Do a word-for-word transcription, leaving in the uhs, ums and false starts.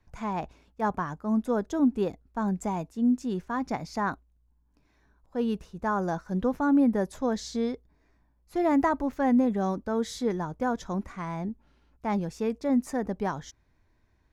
态要把工作重点放在经济发展上。会议提到了很多方面的措施，虽然大部分内容都是老调重弹，但有些政策的表述